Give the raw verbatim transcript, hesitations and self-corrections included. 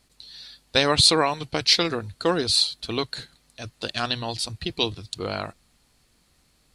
They were surrounded by children, curious to look at the animals and people that were